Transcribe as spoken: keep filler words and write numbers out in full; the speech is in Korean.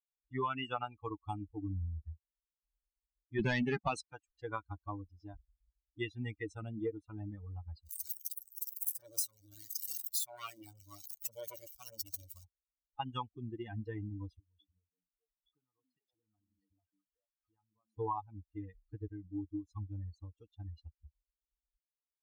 요한이 전한 거룩한 복음입니다. 유다인들의 파스카 축제가 가까워지자 예수님께서는 예루살렘에 올라가셨습니다. 그리고 성전에 송아한 양과 표범들을 파는 자들과 한정꾼들이 앉아있는 것을 보시니 끈으로 채찍을 만드신 양과 소와 함께 그들을 모두 성전에서 쫓아내셨다.